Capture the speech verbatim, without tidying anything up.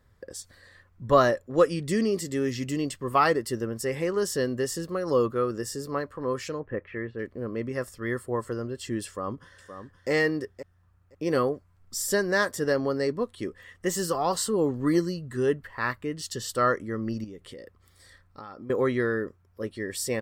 this. But what you do need to do is you do need to provide it to them and say, hey, listen, this is my logo. This is my promotional pictures. Or, you know, maybe have three or four for them to choose from. from. And, you know, send that to them when they book you. This is also a really good package to start your media kit uh, or your, like your sample